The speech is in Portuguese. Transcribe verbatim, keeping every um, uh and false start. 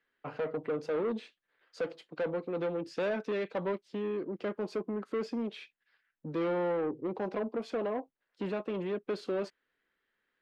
marcar com o plano de saúde, só que tipo, acabou que não deu muito certo, e aí acabou que o que aconteceu comigo foi o seguinte, de eu encontrar um profissional que já atendia pessoas